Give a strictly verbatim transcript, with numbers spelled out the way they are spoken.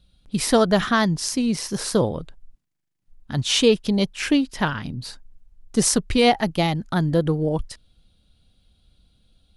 He saw the hand seize the sword, and shaking it three times, disappear again under the water.